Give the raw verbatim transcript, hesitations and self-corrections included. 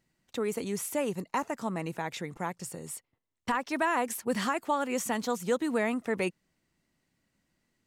factories that use safe and ethical manufacturing practices. Pack your bags with high-quality essentials you'll be wearing for vacation.